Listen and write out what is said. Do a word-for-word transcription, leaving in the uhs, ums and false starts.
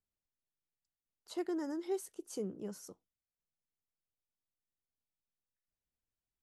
최근에는 헬스키친이었어.